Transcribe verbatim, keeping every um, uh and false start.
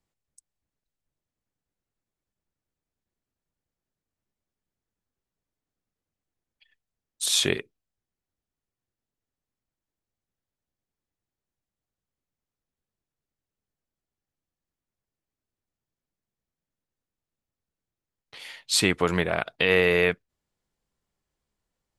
Sí, sí, pues mira, eh,